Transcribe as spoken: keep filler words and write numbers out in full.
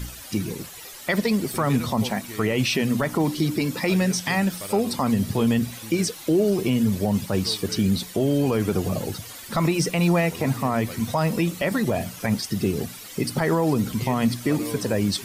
deal. Everything from contract creation, record keeping, payments, and full-time employment is all in one place for teams all over the world. Companies anywhere can hire compliantly everywhere thanks to Deal. It's payroll and compliance built for today's